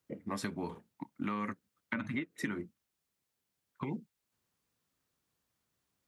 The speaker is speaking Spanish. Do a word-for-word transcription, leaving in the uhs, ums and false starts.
No se pudo. Lo Karate Kid sí lo vi. ¿Cómo?